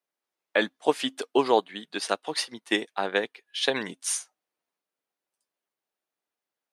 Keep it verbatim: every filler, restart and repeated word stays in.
Elle profite aujourd'hui de sa proximité avec Chemnitz.